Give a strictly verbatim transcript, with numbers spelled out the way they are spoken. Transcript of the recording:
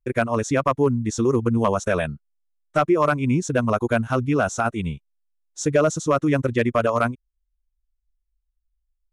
dilakukan oleh siapapun di seluruh benua Wastelen. Tapi orang ini sedang melakukan hal gila saat ini. Segala sesuatu yang terjadi pada orang